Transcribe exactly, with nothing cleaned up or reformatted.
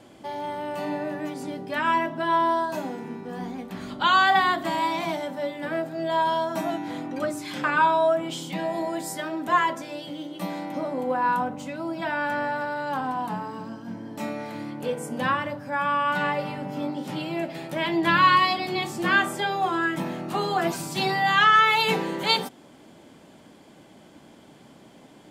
There's a God above, but all I've ever learned from love was how to shoot somebody who outdrew ya. It's not a cry you can hear at night, and it's not someone who has seen life. It's